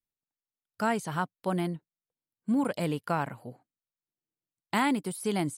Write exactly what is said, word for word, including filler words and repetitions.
Kaisa Happonen, Mur eli karhu. Äänitys Silens